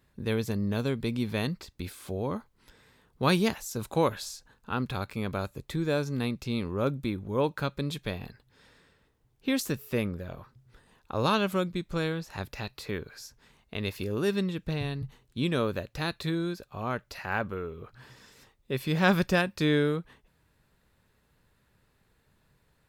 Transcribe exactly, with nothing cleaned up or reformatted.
there is another big event before? Why, yes, of course. I'm talking about the two thousand nineteen Rugby World Cup in Japan. Here's the thing, though. A lot of rugby players have tattoos. And if you live in Japan, you know that tattoos are taboo. If you have a tattoo,